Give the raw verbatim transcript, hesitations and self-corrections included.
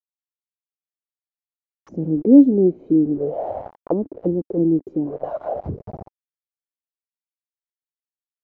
Зарубежные фильмы об инопланетянах.